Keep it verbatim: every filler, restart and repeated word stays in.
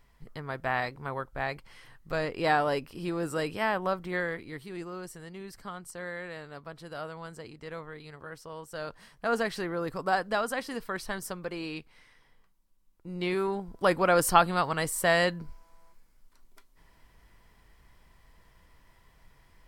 in my bag, my work bag. But yeah, like he was like, yeah, I loved your, your Huey Lewis and the News concert and a bunch of the other ones that you did over at Universal. So that was actually really cool. That that was actually the first time somebody knew like what I was talking about when I said